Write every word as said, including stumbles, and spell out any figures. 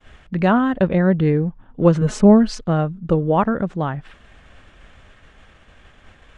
The god of Eridu was the source of the water of life.